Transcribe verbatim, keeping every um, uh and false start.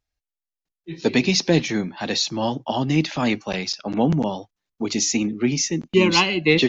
The biggest bedroom had a small ornate fireplace on one wall which has seen recent use.